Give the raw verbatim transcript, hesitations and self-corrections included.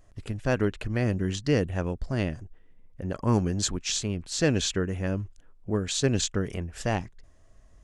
The Confederate commanders did have a plan, and the omens which seemed sinister to him were sinister in fact.